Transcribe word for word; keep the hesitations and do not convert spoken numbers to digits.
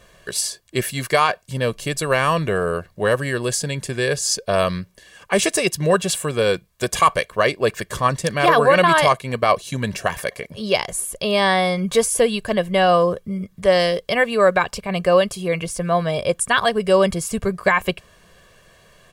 If you've got, you know, kids around or wherever you're listening to this, um, I should say it's more just for the, the topic, right? Like the content matter. Yeah, we're, we're going to be talking about human trafficking. Yes. And just so you kind of know, the interview we're about to kind of go into here in just a moment, it's not like we go into super graphic